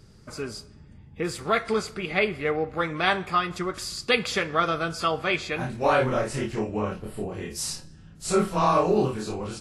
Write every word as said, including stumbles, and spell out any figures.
His reckless behavior will bring mankind to extinction rather than salvation. And why would I take your word before his? So far, all of his orders